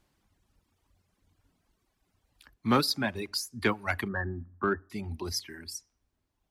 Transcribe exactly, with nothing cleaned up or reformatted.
Most medics don't recommend birthing blisters.